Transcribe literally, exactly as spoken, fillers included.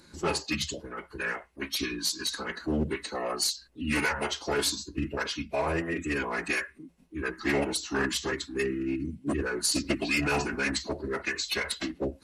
first digital thing I put out, which is, is kind of cool because you're that much closer to the people actually buying it. You know, I get, you know, pre-orders through straight to me, you know, see people's emails, their names popping up, get to chat to people.